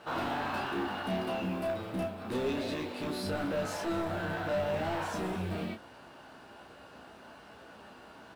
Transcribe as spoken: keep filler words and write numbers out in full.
Desde que o samba é samba é assim.